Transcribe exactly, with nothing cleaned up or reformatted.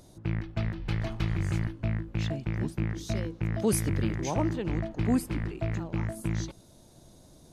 Pusti priču. U ovom trenutku pusti priču.